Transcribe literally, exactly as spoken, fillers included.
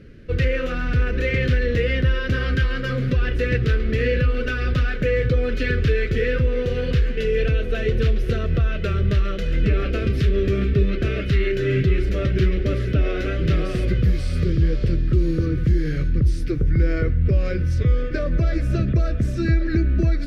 Подставляю пальцы, давай забацаем любовь.